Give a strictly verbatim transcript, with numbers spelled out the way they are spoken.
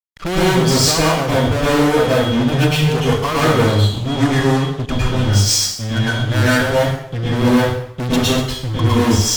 Time is stopped by failure by the individual or cargoes moving between us. Yeah, America, Europe, Egypt, and Greece.